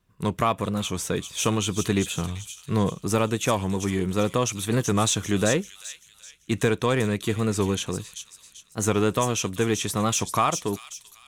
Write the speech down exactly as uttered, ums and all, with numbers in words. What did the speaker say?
Ну, прапор наш висить. Що може бути ліпшого? Ну, заради чого ми воюємо? Заради того, щоб звільнити наших людей і території, на яких вони залишились. А заради того, щоб, дивлячись на нашу карту,